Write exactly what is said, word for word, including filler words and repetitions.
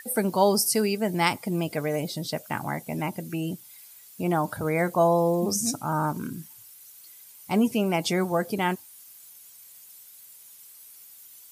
different goals too. Even that could make a relationship not work. And that could be, you know, career goals, mm-hmm. um, anything that you're working on.